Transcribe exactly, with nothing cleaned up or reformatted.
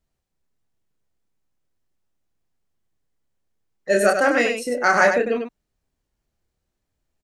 Exatamente. A raiva é de um